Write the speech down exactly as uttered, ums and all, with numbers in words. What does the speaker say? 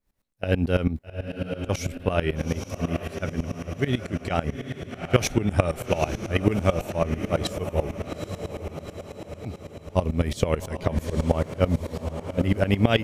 and um, Josh was playing, and he, and he was having a really good game. Josh wouldn't hurt a fly. He wouldn't hurt a fly when he plays football. Pardon me, sorry if they come from the mic. Um, and he and he made